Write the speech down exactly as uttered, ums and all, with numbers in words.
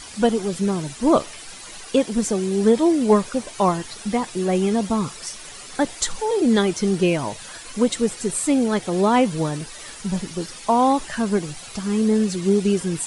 But it was not a book. It was a little work of art that lay in a box, a toy nightingale, which was to sing like a live one, but it was all covered with diamonds, rubies, and